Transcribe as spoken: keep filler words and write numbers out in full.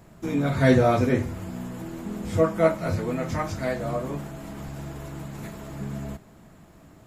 那开闸之类 shortcut 还是问那 trucks 开闸咯。